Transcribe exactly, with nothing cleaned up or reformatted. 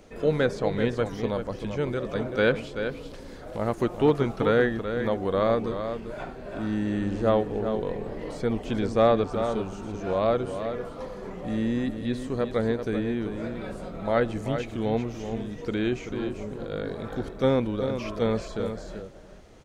Comercialmente vai funcionar a partir de janeiro, está em teste, mas já foi toda entregue, inaugurada e já sendo utilizada pelos seus usuários. E isso representa aí mais de vinte quilômetros de trecho, é, encurtando a distância